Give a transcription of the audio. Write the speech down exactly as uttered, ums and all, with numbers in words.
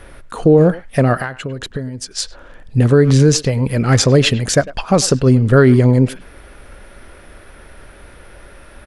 core and our actual experiences, never existing in isolation except possibly in very young infants.